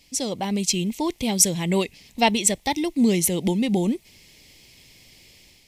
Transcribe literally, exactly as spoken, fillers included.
giờ ba mươi chín phút theo giờ Hà Nội và bị dập tắt lúc mười giờ bốn mươi bốn.